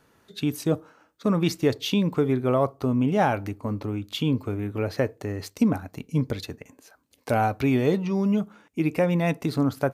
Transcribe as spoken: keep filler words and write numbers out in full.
esercizio sono visti a cinque virgola otto miliardi contro i cinque virgola sette stimati in precedenza. Tra aprile e giugno i ricavi netti sono stati